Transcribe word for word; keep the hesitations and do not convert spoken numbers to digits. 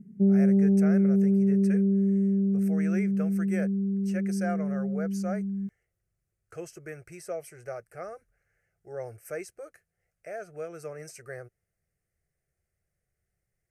I had a good time, and I think you did too. Before you leave, don't forget, check us out on our website, coastal bend peace officers dot com. We're on Facebook, as well as on Instagram.